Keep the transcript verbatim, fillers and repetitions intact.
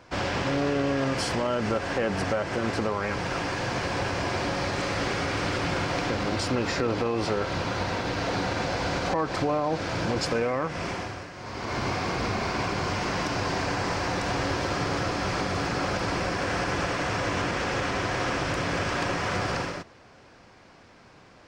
And slide the heads back into the ramp. And just make sure that those are parked well, which they are.